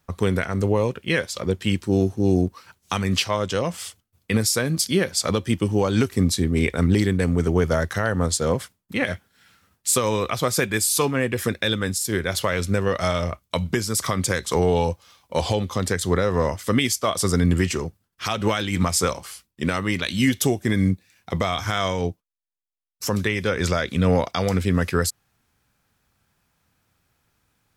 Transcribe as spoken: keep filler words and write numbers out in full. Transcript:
I put in the underworld? Yes. Are there people who I'm in charge of, in a sense? Yes. Are there people who are looking to me and I'm leading them with the way that I carry myself? Yeah. So that's why I said there's so many different elements to it. That's why it was never a, a business context or a home context or whatever. For me, it starts as an individual. How do I lead myself? You know what I mean? Like you talking in, about how from day dot is like, you know what, I want to feed my curiosity.